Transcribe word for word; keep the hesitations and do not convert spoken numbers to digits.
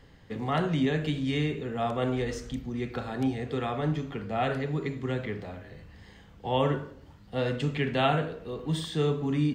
मान लिया कि ये रावण या इसकी पूरी एक कहानी है, तो रावण जो किरदार है वो एक बुरा किरदार है, और जो किरदार उस पूरी